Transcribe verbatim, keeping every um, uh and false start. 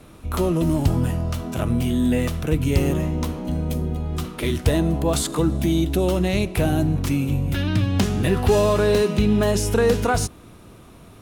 Piccolo nome tra mille preghiere che il tempo ha scolpito nei canti, nel cuore di Mestre tras